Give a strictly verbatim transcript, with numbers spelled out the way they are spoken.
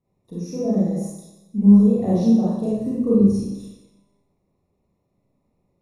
De chevaleresque, Morée agit par calcul politique.